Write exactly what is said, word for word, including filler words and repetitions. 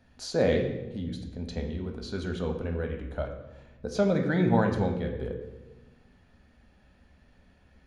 Say, he used to continue with the scissors open and ready to cut, that some of the greenhorns won't get bit.